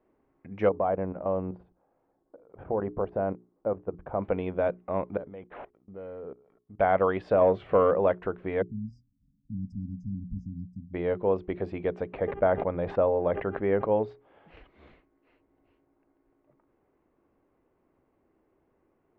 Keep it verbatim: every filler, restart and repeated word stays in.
Joe Biden owns forty percent of the company that uh, that makes the battery cells for electric vehicles. Vehicles because he gets a kickback when they sell electric vehicles.